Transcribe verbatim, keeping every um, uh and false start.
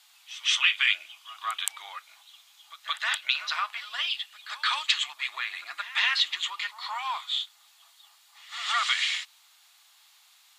Sleeping, grunted Gordon. But that means I'll be late. The coaches will be waiting, and the passengers will get cross. Rubbish.